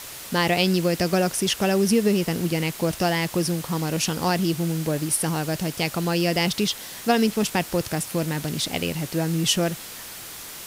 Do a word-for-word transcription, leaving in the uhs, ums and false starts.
Mára ennyi volt a Galaxis Kalauz, jövő héten ugyanekkor találkozunk, hamarosan archívumunkból visszahallgathatják a mai adást is, valamint most már podcast formában is elérhető a műsor.